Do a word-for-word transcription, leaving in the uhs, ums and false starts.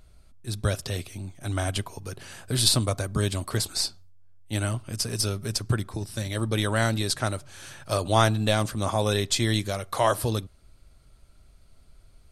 is breathtaking and magical. But there's just something about that bridge on Christmas. You know, it's it's a it's a pretty cool thing. Everybody around you is kind of uh, winding down from the holiday cheer. You got a car full of